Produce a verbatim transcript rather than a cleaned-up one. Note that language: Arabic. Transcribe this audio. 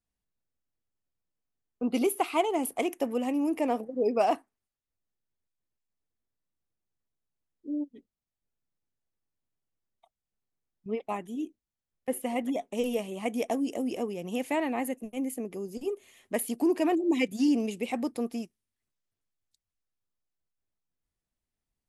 كنت لسه حالا هسألك، طب والهاني مون كان اخباره ايه بقى؟ مم. وبعديه، بس هاديه، هي هي هاديه قوي قوي قوي، يعني هي فعلا عايزه اتنين لسه متجوزين، بس يكونوا كمان هم هاديين، مش بيحبوا التنطيط.